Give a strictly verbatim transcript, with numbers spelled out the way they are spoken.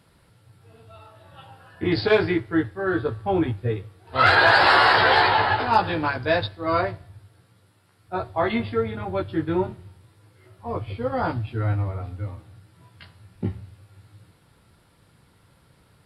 He says he prefers a ponytail. I'll do my best, Roy. Uh, are you sure you know what you're doing? Oh, sure I'm sure I know what I'm doing.